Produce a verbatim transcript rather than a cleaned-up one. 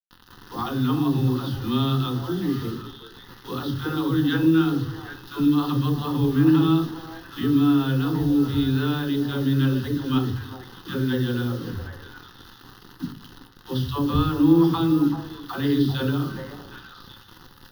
وعلمه أسماء كل شيء وأسكنه الجنة ثم أهبطه منها لما له في ذلك من الحكمة جل جلاله. واصطفى نوحا عليه السلام